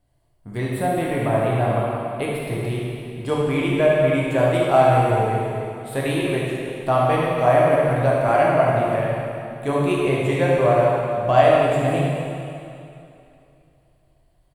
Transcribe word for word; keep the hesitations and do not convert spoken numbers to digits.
Wilson ਦੀ ਬਿਮਾਰੀ ਨਾਮਕ ਇੱਕ ਸਥਿਤੀ ਜੋ ਪੀੜ੍ਹੀ ਦਰ ਪੀੜ੍ਹੀ ਚੱਲਦੀ ਆ ਰਹੀ ਹੋਵੇ, ਸਰੀਰ ਵਿੱਚ ਤਾਂਬੇ ਨੂੰ ਕਾਇਮ ਰੱਖਣ ਦਾ ਕਾਰਨ ਬਣਦੀ ਹੈ ਕਿਉਂਕਿ ਇਹ ਜਿਗਰ ਦੁਆਰਾ ਬਾਇਲ ਵਿੱਚ ਨਹੀਂ